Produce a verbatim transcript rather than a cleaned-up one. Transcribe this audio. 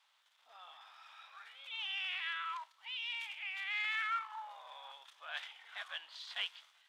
Oh, for heaven's sake,